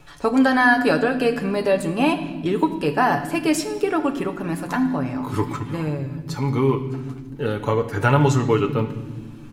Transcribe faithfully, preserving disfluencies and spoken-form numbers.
더군다나 그 여덟 개의 금메달 중에 일곱 개가 세계 신기록을 기록하면서 딴 거예요. 그렇군요. 네. 참 그 예, 과거 대단한 모습을 보여줬던